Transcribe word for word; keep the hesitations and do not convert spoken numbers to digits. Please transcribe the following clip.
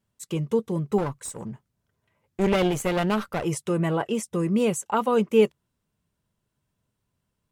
Skin tutun tuoksun. Ylellisellä nahkaistuimella istui mies avoin tie.